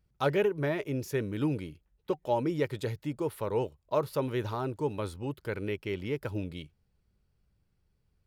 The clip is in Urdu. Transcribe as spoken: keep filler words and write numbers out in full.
اگر میں ان سے ملوں گی تو قومی یکجہتی کو فروغ اور سموِدھان کو مضبوط کرنے کے لیے کہوں گی۔